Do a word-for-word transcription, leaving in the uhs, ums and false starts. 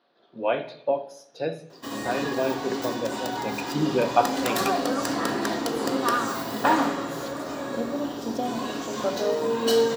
Whitebox-Test teilweise von der Perspektive abhängig ist.